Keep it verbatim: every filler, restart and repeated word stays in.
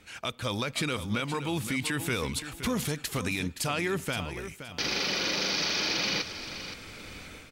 A collection of memorable feature films, perfect for the entire family.